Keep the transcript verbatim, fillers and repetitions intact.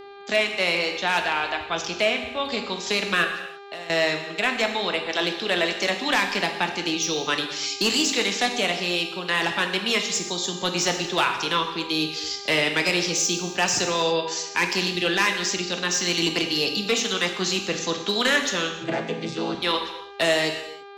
trend già da, da qualche tempo, che conferma un grande amore per la lettura e la letteratura anche da parte dei giovani. Il rischio in effetti era che con la pandemia ci si fosse un po' disabituati, no? Quindi eh, magari che si comprassero anche libri online, non si ritornasse nelle librerie. Invece non è così, per fortuna, c'è un grande bisogno eh,